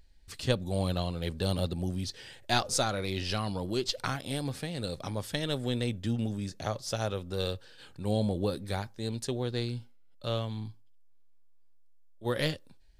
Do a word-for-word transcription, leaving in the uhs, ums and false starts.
kept going on and they've done other movies outside of their genre, which I am a fan of. I'm a fan of when they do movies outside of the norm of what got them to where they um were at.